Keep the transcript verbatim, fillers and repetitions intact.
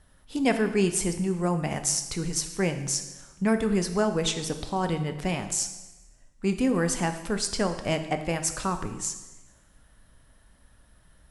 He never reads his new romance to his friends, nor do his well-wishers applaud in advance. Reviewers have first tilt and advance copies.